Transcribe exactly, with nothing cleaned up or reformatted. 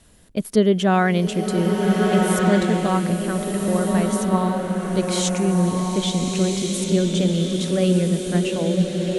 It stood ajar an inch or two, its splintered lock accounted for by a small but extremely efficient jointed steel jimmy which lay near the threshold.